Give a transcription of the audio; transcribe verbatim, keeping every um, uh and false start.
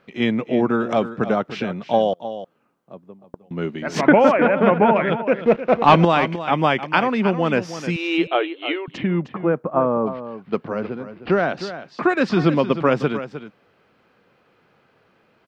in order of production, all of the movies. That's my boy. That's my boy. I'm like, I'm like, I don't even want to see a YouTube clip of the president's dress. Criticism of the president.